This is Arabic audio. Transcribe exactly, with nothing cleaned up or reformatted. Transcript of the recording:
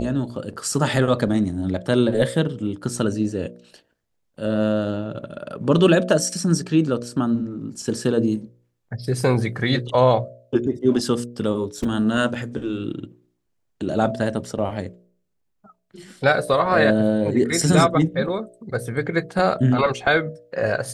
يعني وق- قصتها حلوه كمان، يعني انا لعبتها للاخر، القصه لذيذه يعني. آه برضو لعبت اساسنز كريد، لو تسمع عن السلسله دي. اساسنز كريد، اه. شركه يوبي سوفت، لو تسمع عنها، بحب ال... الالعاب بتاعتها بصراحه يعني. لا الصراحه هي آه اساسنز كريد اساسنز لعبه كريد. حلوه، بس فكرتها انا مش حابب